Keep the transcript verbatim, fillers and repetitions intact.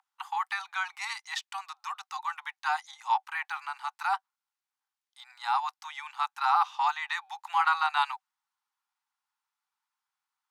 ಹೋಟೆಲ್ಗಳ್ಗೆ ಎಷ್ಟೊಂದು ದುಡ್ಡು ತಗೊಂಡ್ಬಿಟ್ಟ ಈ ಆಪರೇಟರ್ ನನ್ ಹತ್ರ. ಇನ್ಯಾವತ್ತೂ ಇವನ್ ಹತ್ರ ಹಾಲಿಡೇ ಬುಕ್ ಮಾಡಲ್ಲ ನಾನು.